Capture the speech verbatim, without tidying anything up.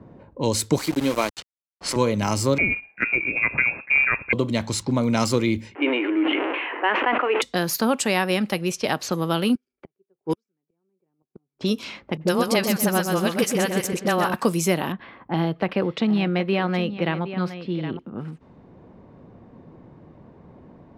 spochybňovať svoje názory, podobne ako skúmajú názory iných ľudí. Pán Stankovič, z toho, čo ja viem, tak vy ste absolvovali tak dovolte, aby som sa vás vo veľkej skratke spýtala, ako vyzerá e, také učenie mediálnej gramotnosti v